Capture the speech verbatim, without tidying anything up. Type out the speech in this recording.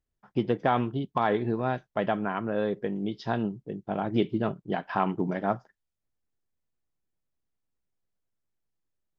กิจกรรมที่ไปก็คือว่าไปดำน้ำเลยเป็นมิชชั่นเป็นภารกิจที่ต้องอยากทำถูกไหมครับ